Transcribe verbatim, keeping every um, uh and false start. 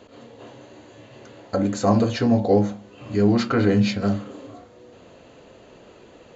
александр чумаков девушка женщина